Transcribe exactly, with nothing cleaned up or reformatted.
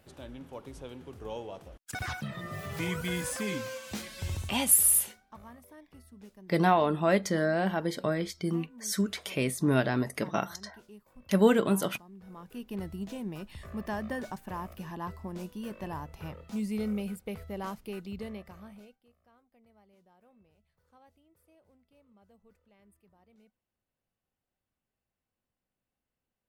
Nineteen forty seven को draw हुआ था। BBC S. Genau, und heute habe ich euch den Suitcase-Mörder mitgebracht. Er wurde uns auch धमाके के नतीजे में मुतअद्दिद अफराद के हलाक होने की इत्तलात है। न्यूजीलैंड में हिज़्ब इख्तिलाफ के लीडर ने कहा है कि काम करने वाले इदारों में ख़वातीन से उनके मदरहुड प्लान्स के बारे में